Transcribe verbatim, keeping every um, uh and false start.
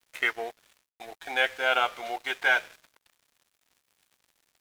cable, and we'll connect that up and we'll get that